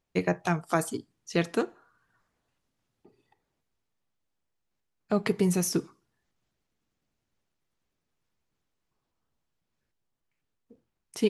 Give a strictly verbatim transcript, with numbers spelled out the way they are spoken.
llega tan fácil, ¿cierto? ¿O qué piensas tú? Sí,